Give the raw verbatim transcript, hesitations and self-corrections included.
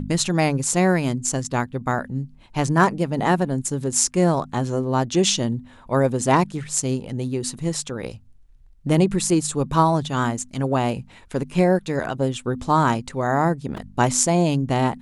Mister Mangasarian, says Doctor Barton, has not given evidence of his skill as a logician or of his accuracy in the use of history. Then he proceeds to apologize, in a way, for the character of his reply to our argument by saying that